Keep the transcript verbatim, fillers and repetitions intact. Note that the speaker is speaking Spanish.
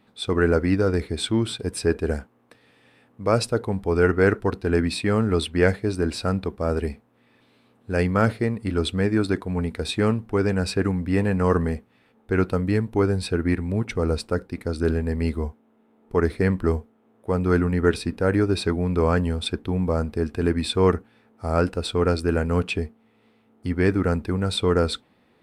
sobre la vida de Jesús, etcétera. Basta con poder ver por televisión los viajes del Santo Padre. La imagen y los medios de comunicación pueden hacer un bien enorme, pero también pueden servir mucho a las tácticas del enemigo. Por ejemplo, cuando el universitario de segundo año se tumba ante el televisor a altas horas de la noche y ve durante unas horas